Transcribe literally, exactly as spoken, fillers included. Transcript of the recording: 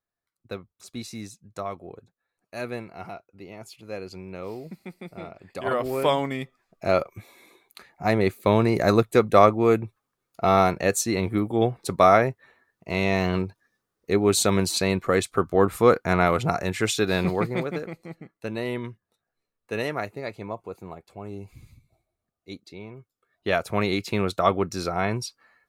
the species dogwood. Evan, uh, the answer to that is no. Uh, dogwood, You're a phony. Uh, I'm a phony. I looked up dogwood on Etsy and Google to buy, and it was some insane price per board foot, and I was not interested in working with it. The name, the name I think I came up with in like twenty eighteen. Yeah, twenty eighteen was Dogwood Designs.